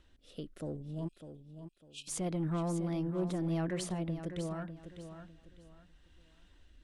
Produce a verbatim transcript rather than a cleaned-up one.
Hateful woman, she said in her own language on the outer side of the door.